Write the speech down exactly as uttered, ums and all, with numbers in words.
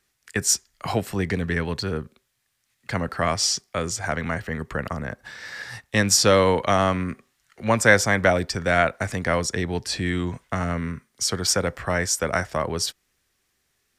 it's hopefully going to be able to come across as having my fingerprint on it. And so um, once I assigned value to that, I think I was able to um, sort of set a price that I thought was